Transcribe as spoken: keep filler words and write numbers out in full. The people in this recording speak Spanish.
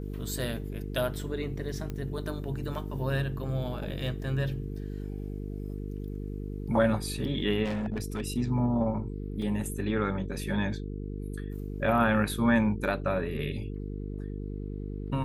Entonces está súper interesante. Cuéntame un poquito más para poder como eh, entender. Bueno, sí, eh, el estoicismo y en este libro de meditaciones, ah, en resumen, trata de